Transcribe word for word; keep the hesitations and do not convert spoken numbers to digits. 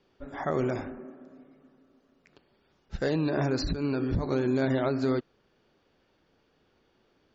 حوله، فإن أهل السنة بفضل الله عز وجل